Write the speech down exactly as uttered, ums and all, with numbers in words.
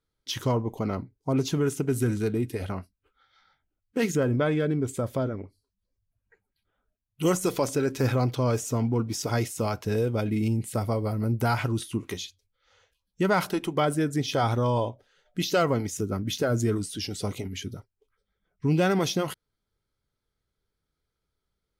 چیکار بکنم، حالا چه برسه به زلزله تهران. بگذاریم برگردیم به سفرمون. درست فاصله تهران تا استانبول بیست و هشت ساعته، ولی این سفر بر من ده روز طول کشید. یه وقتایی تو بعضی از این شهرها بیشتر وای میستادم، بیشتر از یه روز توشون ساکن میشدم. روندن ماشینم